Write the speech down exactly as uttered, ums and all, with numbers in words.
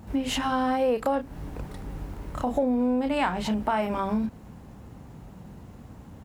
ไม่ใช่ก็เขาคงไม่ได้อยากให้ฉันไปมั้ง